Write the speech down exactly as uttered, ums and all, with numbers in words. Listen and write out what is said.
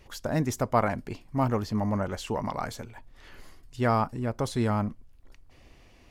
sitä entistä parempi mahdollisimman monelle suomalaiselle. Ja, ja tosiaan